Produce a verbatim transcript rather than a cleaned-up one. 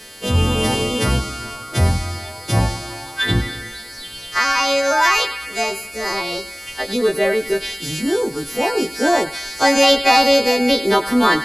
I like this guy. Uh, you were very good. You were very good. Are they better than me? No, come on.